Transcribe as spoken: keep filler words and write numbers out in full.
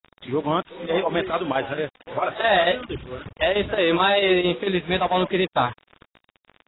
O jogo antes é aumentado mais, né? Agora, é, é, é isso aí, mas infelizmente a bola não queria estar.